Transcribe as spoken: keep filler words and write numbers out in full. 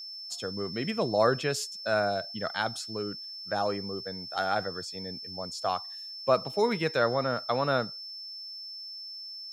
move, maybe the largest, uh, you know, absolute value move in I've ever seen in, in one stock. But before we get there, I want to, I want to